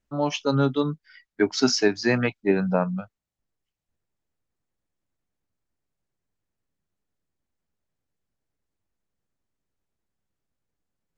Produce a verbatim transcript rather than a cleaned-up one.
mı hoşlanıyordun yoksa sebze yemeklerinden mi?